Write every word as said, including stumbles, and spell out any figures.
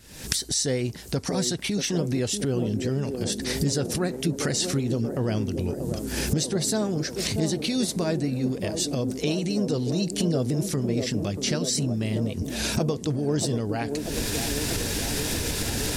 say the prosecution of the Australian journalist is a threat to press freedom around the globe. Mister Assange is accused by the U S of aiding the leaking of information by Chelsea Manning about the wars in Iraq